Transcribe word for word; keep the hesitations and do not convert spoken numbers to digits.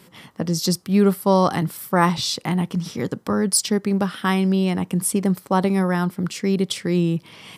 that is just beautiful and fresh. And I can hear the birds chirping behind me, and I can see them fluttering around from tree to tree.